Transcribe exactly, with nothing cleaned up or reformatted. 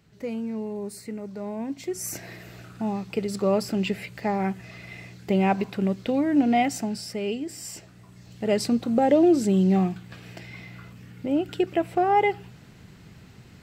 Tem os sinodontes, ó, que eles gostam de ficar, tem hábito noturno, né? São seis, parece um tubarãozinho, ó. Vem aqui pra fora.